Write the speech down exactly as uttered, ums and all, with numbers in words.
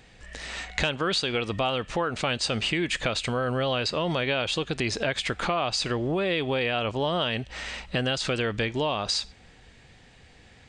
Conversely, go to the bottom of the report and find some huge customer and realize, oh my gosh, look at these extra costs that are way, way out of line, and that's why they're a big loss.